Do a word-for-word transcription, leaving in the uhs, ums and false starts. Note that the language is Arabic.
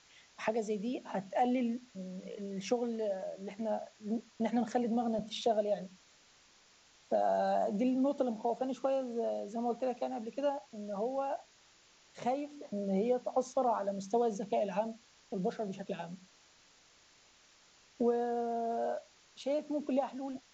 حاجه زي دي هتقلل من الشغل اللي احنا ان احنا نخلي دماغنا تشتغل يعني. فدي النقطه اللي مخوفاني شويه زي ما قلت لك يعني قبل كده، ان هو خايف ان هي تاثر على مستوى الذكاء العام والبشر بشكل عام. وشايف ممكن ليها حلول